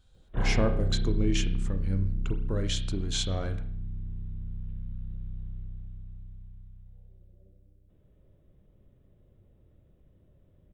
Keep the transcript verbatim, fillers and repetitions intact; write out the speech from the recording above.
A sharp exclamation from him took Bryce to his side.